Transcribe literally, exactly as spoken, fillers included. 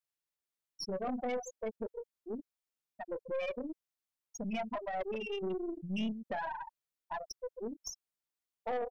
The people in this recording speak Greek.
σχεδόν πέρσι τέτοιο παιδί, καλοκαίρι, σε μια χαλαρή νύχτα Παρασκευής, όπου